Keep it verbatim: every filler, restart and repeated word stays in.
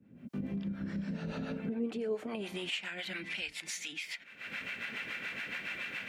Rwy'n mynd i ofn iddi siarad am peth yn syth.